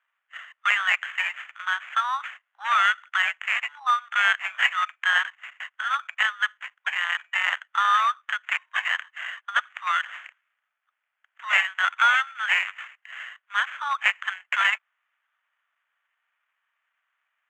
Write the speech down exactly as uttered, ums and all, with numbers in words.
relaxes muscles, or by getting longer and shorter. Look at the picture and out the picture. The first, when the arm lifts, muscle it contracts.